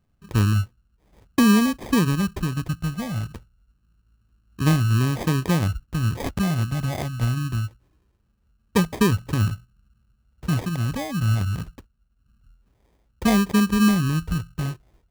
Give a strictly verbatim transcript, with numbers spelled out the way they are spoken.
Tommy. Ingen att se när tåget är på väg. Värmen som gapar städade Ebbe. Jag tvekar. Kanske var det ändå hemmet. Tanken på mamma och pappa